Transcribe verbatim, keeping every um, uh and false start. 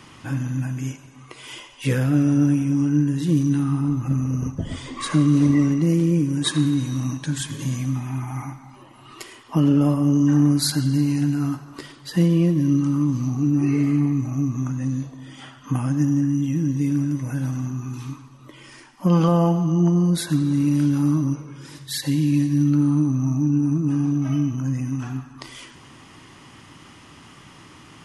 اللهم صل على سيدنا محمد معدن الجود والكرم اللهم صل على سيدنا محمد